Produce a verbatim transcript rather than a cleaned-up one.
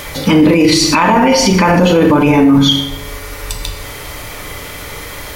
en riffs árabes y cantos gregorianos.